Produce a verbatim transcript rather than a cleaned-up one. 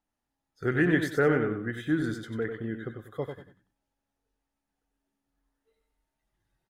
The Linux terminal refuses to make me a cup of coffee.